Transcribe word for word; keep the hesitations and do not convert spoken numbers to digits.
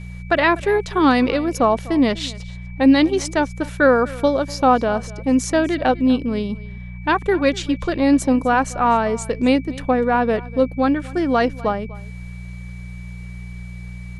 But after a time it was all finished, and then he stuffed the fur full of sawdust and sewed it up neatly, after which he put in some glass eyes that made the toy rabbit look wonderfully lifelike.